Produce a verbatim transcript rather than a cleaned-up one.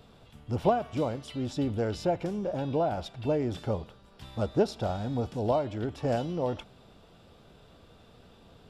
The flap joints received their second and last glaze coat, but this time with the larger ten or